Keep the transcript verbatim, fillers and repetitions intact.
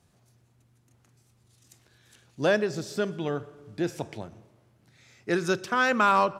Lent is a simpler discipline. It is a time out